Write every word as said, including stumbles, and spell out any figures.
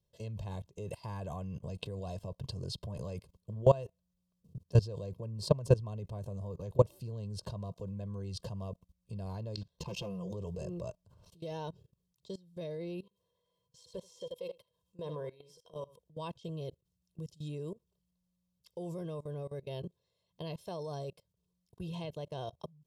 impact it had on like your life up until this point? Like, what does it like when someone says Monty Python the Holy, like what feelings come up when memories come up? You know, I know you touched on it a little bit, but yeah, just very specific memories of watching it with you over and over and over again. And I felt like we had like a, a